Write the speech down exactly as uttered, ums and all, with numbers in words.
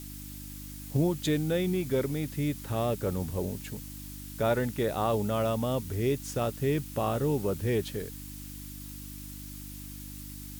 હું ચેન્નઈની ગરમીથી થાક અનુભવું છું કારણ કે આ ઉનાળામાં ભેજ સાથે પારો વધે છે.